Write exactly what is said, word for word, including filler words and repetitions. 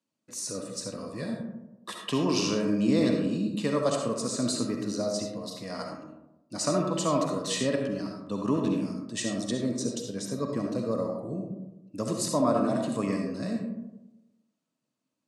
oficerowie, którzy mieli kierować procesem sowietyzacji polskiej armii. Na samym początku, od sierpnia do grudnia tysiąc dziewięćset czterdziestego piątego roku, dowództwo marynarki wojennej